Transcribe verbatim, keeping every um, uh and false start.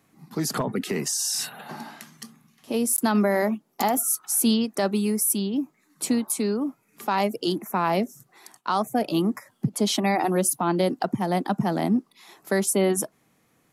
Please call the case. Case number S C W C two two five eight five, Alpha Incorporated, petitioner and respondent appellant appellant versus